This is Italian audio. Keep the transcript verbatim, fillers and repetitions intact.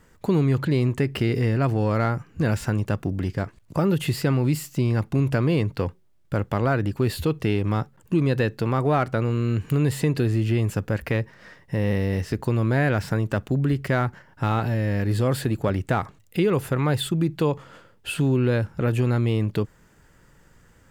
con un mio cliente che eh, lavora nella sanità pubblica. Quando ci siamo visti in appuntamento per parlare di questo tema, lui mi ha detto: ma guarda, non, non ne sento esigenza, perché eh, secondo me la sanità pubblica ha eh, risorse di qualità. E io lo fermai subito sul ragionamento.